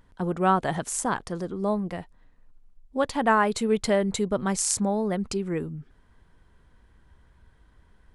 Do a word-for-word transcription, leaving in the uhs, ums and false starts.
I would rather have sat a little longer. What had I to return to but my small empty room?